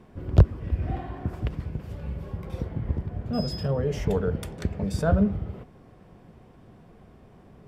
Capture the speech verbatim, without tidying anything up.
Oh, this tower is shorter. twenty-seven.